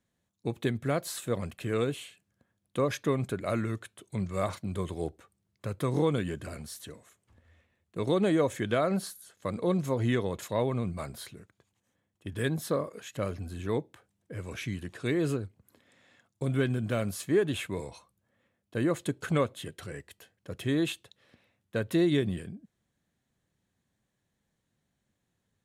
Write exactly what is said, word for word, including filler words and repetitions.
Op dem Platz für an Kirch, da stund allügt und warten dort rup, dat der Runne gedanzt jof. Der Runne jof gedanzt, von unverhierot Frauen und Manns lügt. Die Tänzer stalten sich op, er verschiede Kräse, und wenn den Tanz fertig war, da jof de Knotje trägt, dat hecht, dat derjenige,